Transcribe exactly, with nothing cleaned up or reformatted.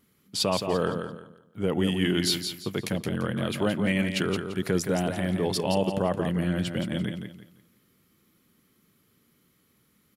software that we use for the company right now is Rent Manager, because that handles all the property management and